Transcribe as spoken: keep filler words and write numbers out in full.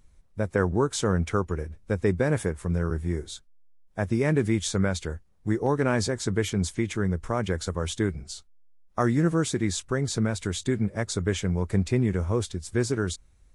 That their works are interpreted, that they benefit from their reviews. At the end of each semester, we organize exhibitions featuring the projects of our students. Our university's spring semester student exhibition will continue to host its visitors.